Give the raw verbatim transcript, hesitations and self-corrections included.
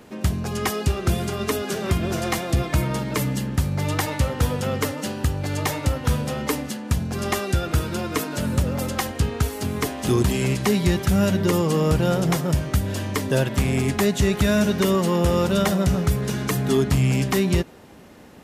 دو دیده تر دارم، دردی به جگر دارم، دو دیده